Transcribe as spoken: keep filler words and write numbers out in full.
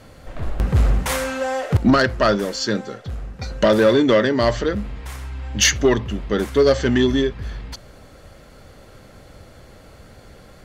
My Padel Center. Padel Indoor em Mafra. Desporto para toda a família.